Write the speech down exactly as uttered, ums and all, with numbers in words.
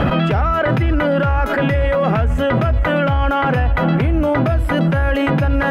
चार दिन राख ले हस बतलाना रे, मैनू बस तली तन्ने